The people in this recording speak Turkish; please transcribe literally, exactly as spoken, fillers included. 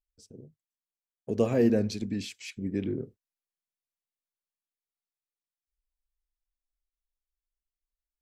mesela. O daha eğlenceli bir işmiş gibi geliyor.